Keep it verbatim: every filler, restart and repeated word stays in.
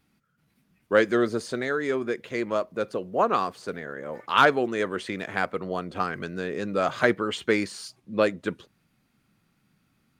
right? There was a scenario that came up that's a one-off scenario. I've only ever seen it happen one time in the in the hyperspace like de-